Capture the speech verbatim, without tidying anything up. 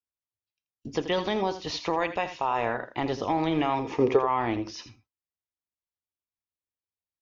The building was destroyed by fire and is only known from drawings.